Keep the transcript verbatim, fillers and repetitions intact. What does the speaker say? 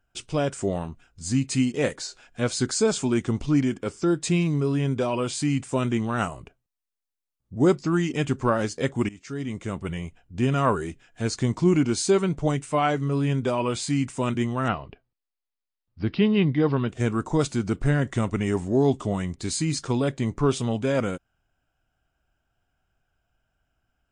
platform, Z T X, have successfully completed a thirteen million dollars seed funding round. Web three enterprise equity trading company, Denari, has concluded a seven point five million dollars seed funding round. The Kenyan government had requested the parent company of WorldCoin to cease collecting personal data